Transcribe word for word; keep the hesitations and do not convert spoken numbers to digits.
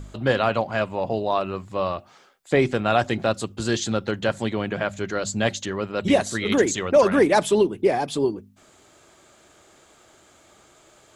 admit I don't have a whole lot of uh, faith in that. I think that's a position that they're definitely going to have to address next year, whether that be yes, free agreed. agency or the no, draft. Agreed. Absolutely. Yeah, absolutely.